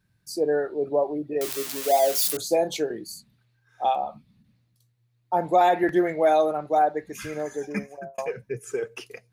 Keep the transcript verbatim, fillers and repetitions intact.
consider with what we did with you guys for centuries. Um, I'm glad you're doing well, and I'm glad the casinos are doing well. It's okay.